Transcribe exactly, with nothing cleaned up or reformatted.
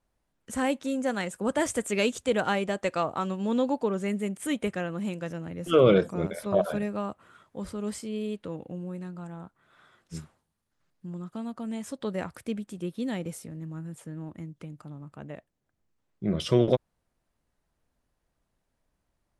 最近じゃないですか。私たちが生きてる間ってか、あの物心全然ついてからの変化じゃないですか。だからそうですね。そう、そはい。れが恐ろしいと思いながら、そうん。う、もうなかなかね、外でアクティビティできないですよね、真夏の炎天下の中で。今、小学